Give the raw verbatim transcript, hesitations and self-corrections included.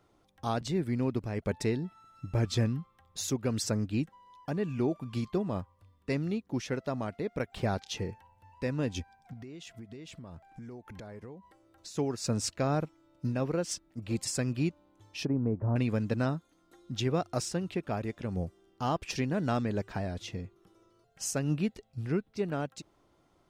આજે વિનોદભાઈ પટેલ ભજન, સુગમ સંગીત અને લોકગીતોમાં તેમની કુશળતા માટે પ્રખ્યાત છે. તેમજ દેશ વિદેશમાં લોક ડાયરો, સોળ સંસ્કાર, નવરસ ગીત સંગીત, શ્રી મેઘાણી વંદના જેવા અસંખ્ય કાર્યક્રમો આપશ્રીના નામે લખાયા છે. સંગીત, નૃત્ય, નાટ્ય